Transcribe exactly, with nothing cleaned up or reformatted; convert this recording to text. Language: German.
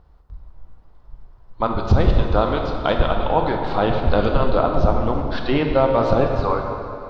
Man bezeichnet damit eine an Orgelpfeifen erinnernde Ansammlung stehender Basaltsäulen.